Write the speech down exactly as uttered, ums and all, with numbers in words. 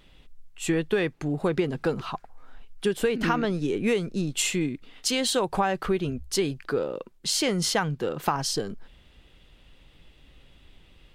绝对不会变得更好。就所以他们也愿意去接受 quiet quitting 这个现象的发生。